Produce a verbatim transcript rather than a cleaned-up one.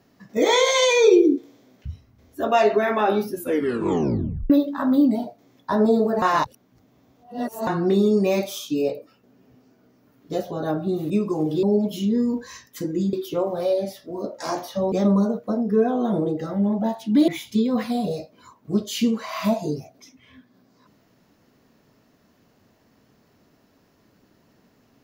Hey! Somebody grandma used to say that. I mean, I mean that. I mean what I... I mean that shit. That's what I'm hearing. You gonna get you to leave your ass what I told that motherfucking girl only going on about your bitch. You still had what you had.